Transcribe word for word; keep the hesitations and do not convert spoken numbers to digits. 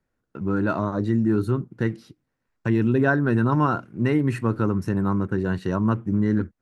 Böyle acil diyorsun. Pek hayırlı gelmedin ama neymiş bakalım senin anlatacağın şey. Anlat dinleyelim.